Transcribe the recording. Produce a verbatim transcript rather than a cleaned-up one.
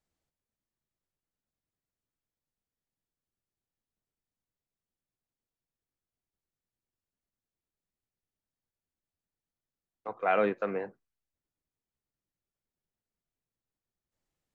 No, claro, yo también.